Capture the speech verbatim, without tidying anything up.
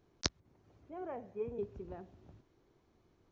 с днем рождения тебя